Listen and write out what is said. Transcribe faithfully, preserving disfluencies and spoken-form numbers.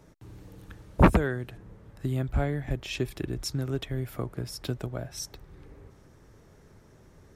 Third, the Empire had shifted its military focus to the west.